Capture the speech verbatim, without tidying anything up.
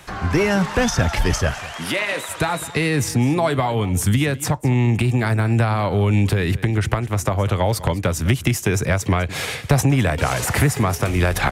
Der Besserquisser. Yes, das ist neu bei uns. Wir zocken gegeneinander und äh, ich bin gespannt, was da heute rauskommt. Das Wichtigste ist erstmal, dass Nilay da ist. Quizmaster Nilay.